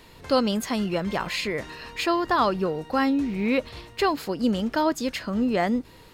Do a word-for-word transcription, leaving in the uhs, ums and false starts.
多名参议员表示，收到有关于政府一名高级成员